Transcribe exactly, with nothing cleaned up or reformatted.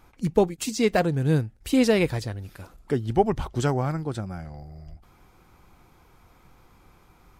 입법 취지에 따르면은 피해자에게 가지 않으니까. 그러니까 이 법을 바꾸자고 하는 거잖아요.